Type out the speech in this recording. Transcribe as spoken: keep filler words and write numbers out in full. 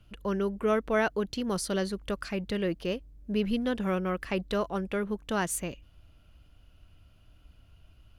অনুগ্ৰৰ পৰা অতি মচলাযুক্ত খাদ্যলৈকে বিভিন্ন ধৰণৰ খাদ্য অন্তৰ্ভুক্ত আছে।